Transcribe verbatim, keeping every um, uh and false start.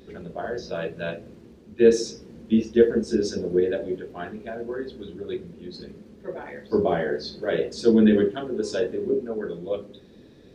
on the buyer side that this these differences in the way that we define the categories was really confusing. For buyers. For buyers, right. So when they would come to the site, they wouldn't know where to look